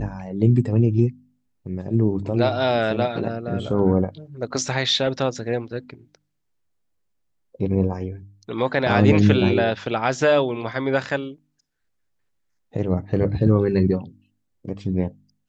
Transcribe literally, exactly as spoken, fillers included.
بتاع الليمبي تمانية جيجا لما قال له طلع لا لا سمكة؟ لا لا لا مش هو، لا. لا ده قصة حي الشعب بتاعت زكريا متأكد. يا ابن اللعيبة. لما هو كانوا اه يا قاعدين ابن في ال- اللعيبة. في العزا والمحامي دخل. حلوة حلوة حلوة منك دي والله. ما جاتش في بالي.